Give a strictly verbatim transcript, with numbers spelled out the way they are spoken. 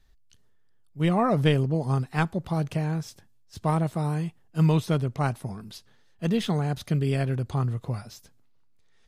We are available on Apple Podcast, Spotify, and most other platforms. Additional apps can be added upon request.